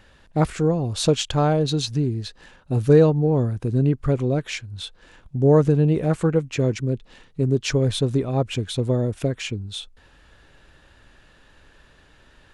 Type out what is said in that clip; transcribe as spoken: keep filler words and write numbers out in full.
After all, such ties as these avail more than any predilections, more than any effort of judgment in the choice of the objects of our affections.